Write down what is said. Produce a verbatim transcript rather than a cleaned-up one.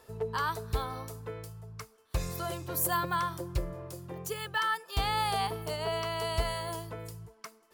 Aha, stojím tu sama, teba nie.